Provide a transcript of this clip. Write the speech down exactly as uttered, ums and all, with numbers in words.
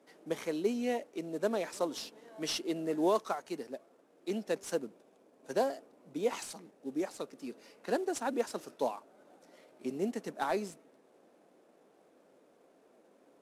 مخليه ان ده ما يحصلش، مش ان الواقع كده، لا انت السبب. فده بيحصل وبيحصل كتير. الكلام ده ساعات بيحصل في الطاعه، ان انت تبقى عايز